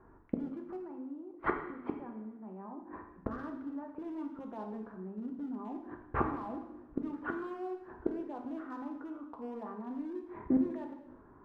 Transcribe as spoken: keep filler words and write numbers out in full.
ओंख्रि फोनायनि सानसे सिगां मोनायाव बा गिलास लेमन सदा लोंखांनायनि उनाव फुङाव जौसाङाव रोजाबनो हानाय गोहोखौ लानानै जिंगा